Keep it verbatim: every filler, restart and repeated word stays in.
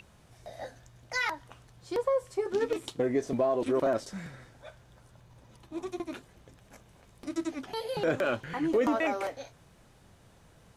She just has two boobies. Better get some bottles real fast. What do you think?